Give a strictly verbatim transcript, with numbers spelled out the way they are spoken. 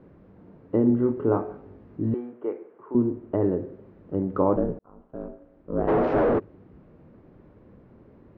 Andrew Clark, Lee Geck-Hoon Ellen, and Gordon Arthur Ransome.